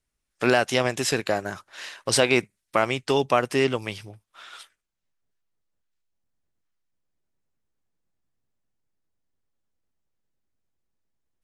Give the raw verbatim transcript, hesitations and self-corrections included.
relativamente cercana. O sea que para mí todo parte de lo mismo.